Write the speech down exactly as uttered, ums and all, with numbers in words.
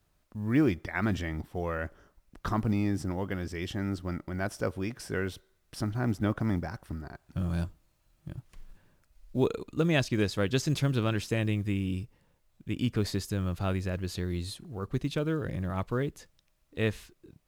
really damaging for companies and organizations. When when that stuff leaks, there's sometimes no coming back from that. Oh yeah, yeah. Well, let me ask you this, right? Just in terms of understanding the the ecosystem of how these adversaries work with each other or interoperate, if